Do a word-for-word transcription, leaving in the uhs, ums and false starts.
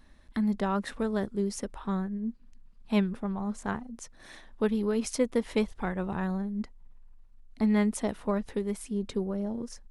and the dogs were let loose upon him from all sides, but he wasted the fifth part of Ireland, and then set forth through the sea to Wales.